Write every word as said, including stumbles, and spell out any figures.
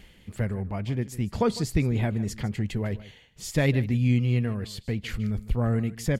federal budget. It's the closest thing we have in this country to a State of the Union or a speech from the throne, except